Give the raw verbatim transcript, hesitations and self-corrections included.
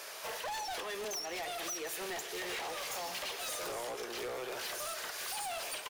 De är många egentligen mer för de äter ju allt. Ja, det gör det.